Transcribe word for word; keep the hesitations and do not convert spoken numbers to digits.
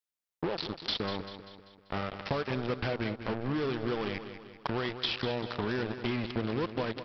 Wilson. So uh, Hart ended up having a really, really great, strong career in the eighties when it looked like